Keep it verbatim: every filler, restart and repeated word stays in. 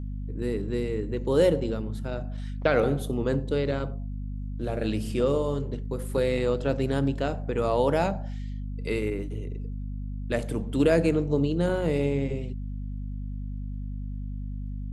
de, de, de poder, digamos. O sea, claro, en su momento era la religión, después fue otras dinámicas, pero ahora eh, la estructura que nos domina es